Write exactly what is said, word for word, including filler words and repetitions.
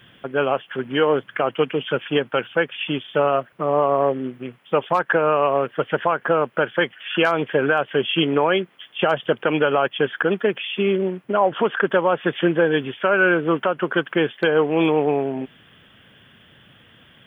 de la studio ca totul să fie perfect și să, să, facă, să se facă perfect și ea înțeleasă și noi ce așteptăm de la acest cântec și au fost câteva sesiuni de înregistrare. Rezultatul cred că este unul